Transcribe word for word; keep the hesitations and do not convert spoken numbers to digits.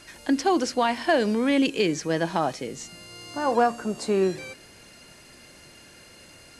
and told us why home really is where the heart is. Well, welcome to